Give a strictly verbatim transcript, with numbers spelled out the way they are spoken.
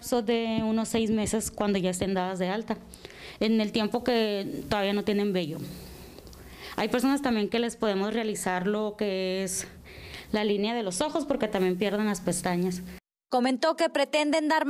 de unos seis meses cuando ya estén dadas de alta, en el tiempo que todavía no tienen vello. Hay personas también que les podemos realizar lo que es la línea de los ojos porque también pierden las pestañas. Comentó que pretenden dar